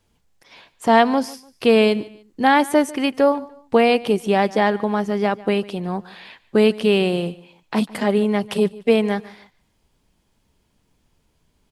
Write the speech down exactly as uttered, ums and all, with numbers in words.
Sabemos que nada está escrito, puede que si haya algo más allá, puede que no, puede que, ay, Karina, qué pena.